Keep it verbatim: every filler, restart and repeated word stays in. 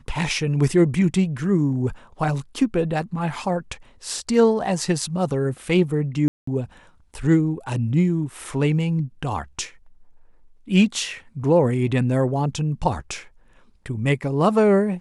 Passion with your beauty grew, while Cupid at my heart, still as his mother favoured you, threw a new flaming dart. Each gloried in their wanton part, to make a lover